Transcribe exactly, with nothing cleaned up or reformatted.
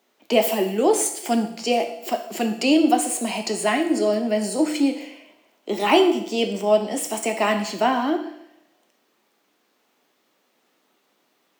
der Verlust von, der, von, von dem, was es mal hätte sein sollen, weil so viel reingegeben worden ist, was ja gar nicht war,